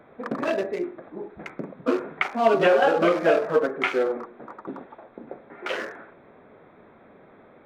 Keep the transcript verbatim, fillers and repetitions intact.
It's good that they call it. Yeah, those got a perfect picture of them.